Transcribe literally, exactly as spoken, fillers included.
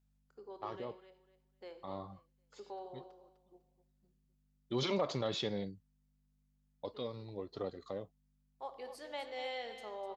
그거 노래, 낙엽. 네, 아, 그거 듣고. 요즘 같은 날씨에는 요, 어떤 걸 들어야 될까요? 어, 요즘에는 저